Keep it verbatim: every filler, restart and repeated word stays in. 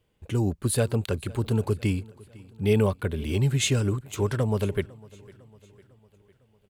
ఇంట్లో ఉప్పు శాతం తగ్గిపోతున్న కొద్దీ నేను అక్కడ లేని విషయాలు చూడటం మొదలుపెట్టాను.